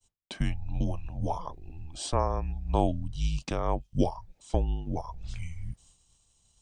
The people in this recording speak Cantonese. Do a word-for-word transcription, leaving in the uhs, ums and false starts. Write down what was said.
屯門橫山路依家橫風橫雨